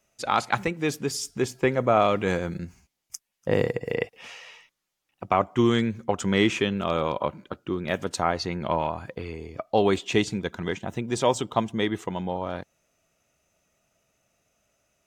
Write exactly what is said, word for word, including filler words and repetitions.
ask. I think this this this thing about um, uh, about doing automation or, or, or doing advertising or uh, always chasing the conversion. I think this also comes maybe from a more uh,